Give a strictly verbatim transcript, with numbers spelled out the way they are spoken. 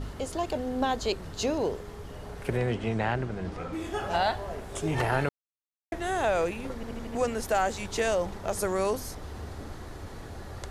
It's like a magic jewel. Get in, you need a hand with anything. Huh? Do you need a hand? No, you won the stars, you chill. That's the rules.